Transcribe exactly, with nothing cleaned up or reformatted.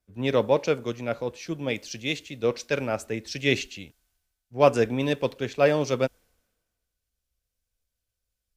Dni robocze w godzinach od siódmej trzydzieści do czternastej trzydzieści. Władze gminy podkreślają, że będą